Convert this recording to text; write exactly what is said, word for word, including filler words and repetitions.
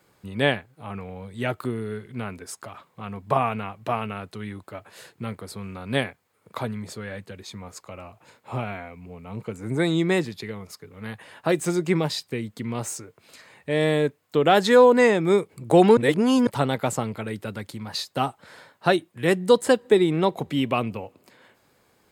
にね、あの焼くなんですか、あのバーナーバーナーというか、なんかそんなねカニ味噌焼いたりしますから、はい、もうなんか全然イメージ違うんですけどね。はい、続きましていきます。えー、っとラジオネームゴムネギの田中さんからいただきました。はい、レッドツェッペリンのコピーバンド